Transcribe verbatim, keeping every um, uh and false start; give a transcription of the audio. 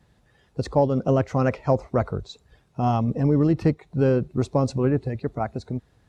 that's called an electronic health records. Um, and we really take the responsibility to take your practice